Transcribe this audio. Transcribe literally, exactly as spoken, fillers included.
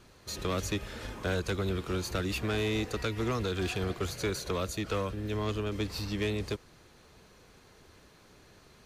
sytuacji tego nie wykorzystaliśmy i to tak wygląda. Jeżeli się nie wykorzystuje sytuacji, to nie możemy być zdziwieni tym.